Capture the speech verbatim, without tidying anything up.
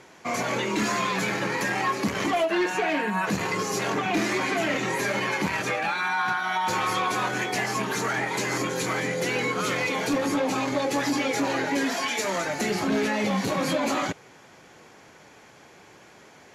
What are you saying? What are you saying?